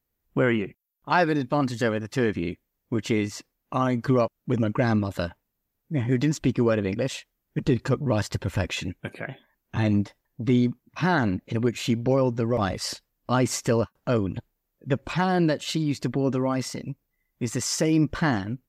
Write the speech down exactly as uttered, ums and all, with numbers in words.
Where are you? I have an advantage over the two of you, which is I grew up with my grandmother, who didn't speak a word of English, but did cook rice to perfection. Okay. And the pan in which she boiled the rice, I still own. The pan that she used to boil the rice in is the same pan